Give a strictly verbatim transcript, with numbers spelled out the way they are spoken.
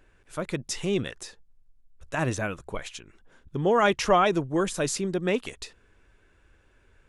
If I could tame it, but that is out of the question. The more I try, the worse I seem to make it.